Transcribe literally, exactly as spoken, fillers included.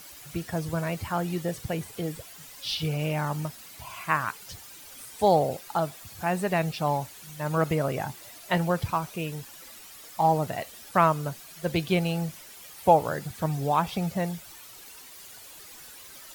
because when I tell you this place is jam-packed, full of presidential memorabilia, and we're talking all of it from the beginning forward, from Washington